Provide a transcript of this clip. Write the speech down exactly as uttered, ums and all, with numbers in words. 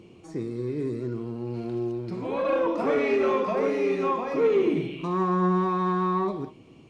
సేను ఆ